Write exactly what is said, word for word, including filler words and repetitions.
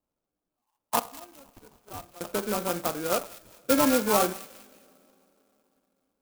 Els monjos cristians del segle anterior eren usuaris